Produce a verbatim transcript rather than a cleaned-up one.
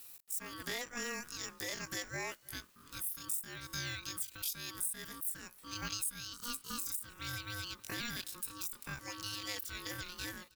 So that route, you're better than route, but if things started there against Crochet in the seventh, so I mean, what do you say? He's, he's just a really, really good player that continues to pop one game after another together.